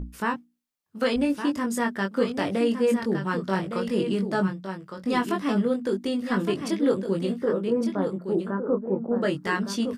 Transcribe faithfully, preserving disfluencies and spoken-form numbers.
pháp. Vậy nên khi tham gia cá cược tại đây, game thủ hoàn toàn có thể yên tâm. Nhà phát hành luôn tự tin khẳng định chất lượng của những tựa game và dịch vụ cá cược của Cu bảy tám chín